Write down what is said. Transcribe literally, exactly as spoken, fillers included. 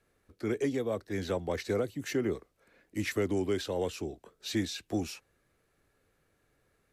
Ege ve Akdeniz'den başlayarak yükseliyor. İç ve doğuda ise hava soğuk, sis, buz.